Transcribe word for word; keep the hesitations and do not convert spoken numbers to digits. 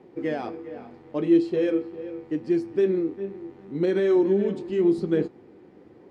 गया और ये शेर कि जिस दिन मेरे उरूज की उसने